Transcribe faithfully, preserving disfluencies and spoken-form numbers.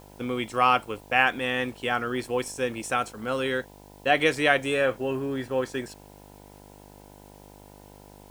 the movie dropped with Batman. Keanu Reeves voices him. He sounds familiar. That gives the idea of who he's voicing.